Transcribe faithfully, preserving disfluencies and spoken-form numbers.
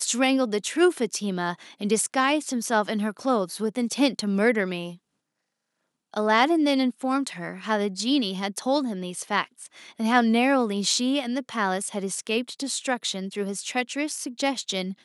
strangled the true Fatima and disguised himself in her clothes with intent to murder me." Aladdin then informed her how the genie had told him these facts, and how narrowly she and the palace had escaped destruction through his treacherous suggestion